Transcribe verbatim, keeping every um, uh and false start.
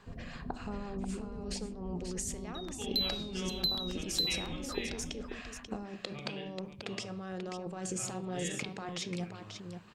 В основному були селяни, селяни зазнавали і соціальних утисків, тобто тут я маю на увазі саме закріпачення